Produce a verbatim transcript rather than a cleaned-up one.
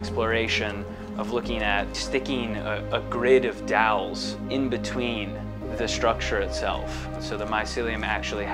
Exploration of looking at sticking a, a grid of dowels in between the structure itself. So the mycelium actually